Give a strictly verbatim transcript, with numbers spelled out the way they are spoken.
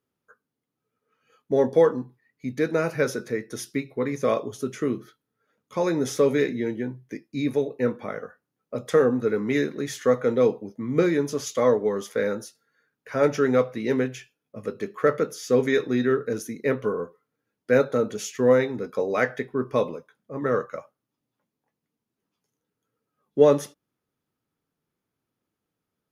More important, he did not hesitate to speak what he thought was the truth, calling the Soviet Union the evil empire, a term that immediately struck a note with millions of Star Wars fans, conjuring up the image of a decrepit Soviet leader as the emperor, bent on destroying the Galactic Republic, America. Once,